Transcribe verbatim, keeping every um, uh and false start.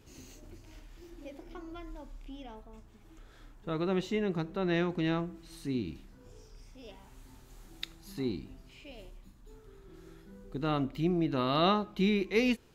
계속 한 번 더 B라고 하고. 자, 그 다음에 C는 간단해요. 그냥 C. C. C. 그 다음 D입니다. D, A.